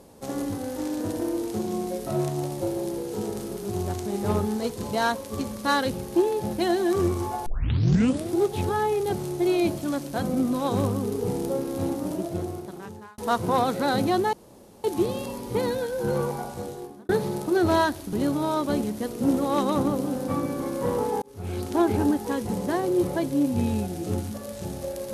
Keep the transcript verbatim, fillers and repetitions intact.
Запыленной связки старых писем случайно встретилась одно, где строка, похожая на бисер, расплылась в лиловое пятно. Что же мы тогда не поделили?